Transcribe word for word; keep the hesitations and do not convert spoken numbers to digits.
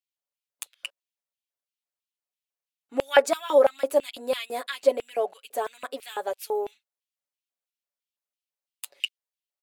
Mũgwanja wahũra maita na inyanya anja nĩ mĩrongo ĩtano na ithathatũ.